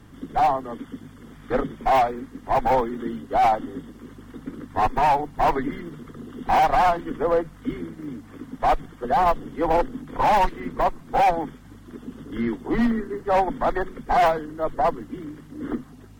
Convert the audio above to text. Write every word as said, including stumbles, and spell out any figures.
Янов, сверкает помойной яме. Попал павлин, оранжево синий, под взгляд его строгий, как мост, и вылетел моментально павлин